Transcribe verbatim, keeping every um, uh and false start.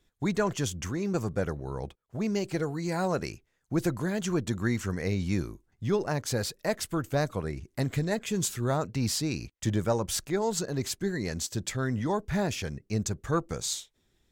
We don't just dream of a better world, we make it a reality. With a graduate degree from A U, you'll access expert faculty and connections throughout D C to develop skills and experience to turn your passion into purpose.